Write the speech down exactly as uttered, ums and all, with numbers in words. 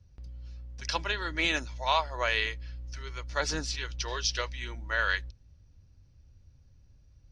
The company remained in Hua, Hawaii through the presidency of George W. Merritt.